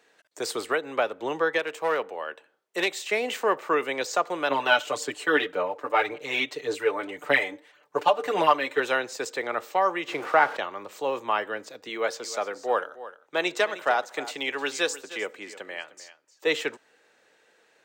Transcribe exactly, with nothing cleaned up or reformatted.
This was written by the Bloomberg editorial board. In exchange for approving a supplemental national security bill providing aid to Israel and Ukraine, Republican lawmakers are insisting on a far-reaching crackdown on the flow of migrants at the U S southern border. Many Democrats continue to resist the G O P's demands. They should